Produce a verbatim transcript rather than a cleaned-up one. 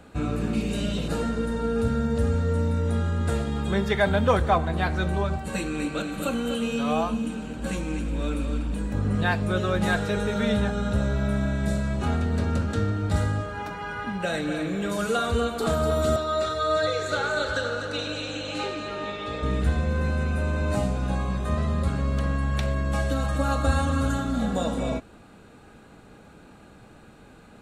Mình chỉ cần ấn đổi cổng là nhạc dừng luôn. Tình mình bất phân ly. Đó. Tình mình buồn. Nhạc vừa rồi nhạc trên tivi nhá. Đành nhổ lòng thôi ra tự kỷ. Ta qua bao năm bỏ.